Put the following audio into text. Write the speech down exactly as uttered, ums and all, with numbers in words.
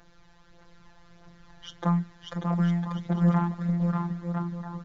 Что? Что такое? Что такое?